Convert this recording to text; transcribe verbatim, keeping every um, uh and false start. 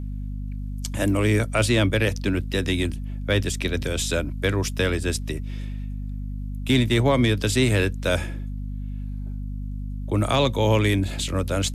Hän oli asiaan perehtynyt tietenkin väitöskirjatyössään perusteellisesti. Kiinnitin huomiota siihen, että kun alkoholin, sanotaan